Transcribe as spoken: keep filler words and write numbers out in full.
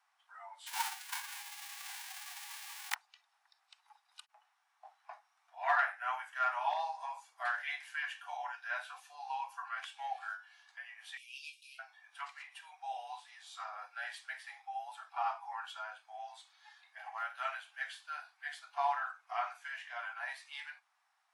Alright, now we've got all of our eight fish coated. That's a full load for my smoker. And you can see it took me two bowls, these uh, nice mixing bowls or popcorn sized bowls. And what I've done is mix the, mix the powder on the fish, got a nice even